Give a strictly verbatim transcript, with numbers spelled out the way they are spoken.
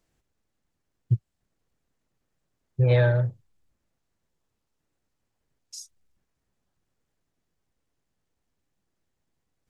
Nghe